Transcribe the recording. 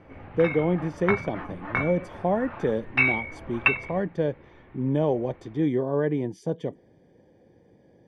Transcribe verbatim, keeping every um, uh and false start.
they're going to say something. You know, it's hard to not speak. It's hard to know what to do. You're already in such a